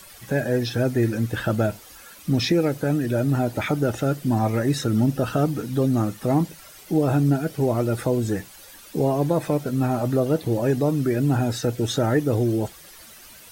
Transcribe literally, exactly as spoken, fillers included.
نتائج هذه الانتخابات، مشيرة إلى أنها تحدثت مع الرئيس المنتخب دونالد ترامب وهنأته على فوزه، وأضافت أنها أبلغته أيضا بأنها ستساعده